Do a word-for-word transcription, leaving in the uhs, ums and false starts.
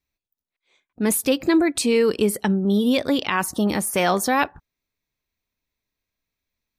Mistake number two is immediately asking a sales rep